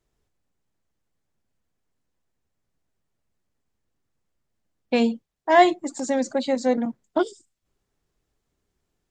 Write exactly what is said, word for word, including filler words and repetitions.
Ok. Ay, esto se me escuchó solo.